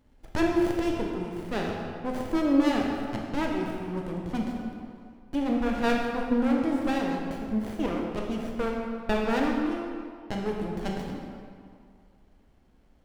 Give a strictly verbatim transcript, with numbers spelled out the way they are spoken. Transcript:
Unmistakably Fred was still mad at everything with intention, even perhaps with no desire to conceal that he spoke ironically and with intention.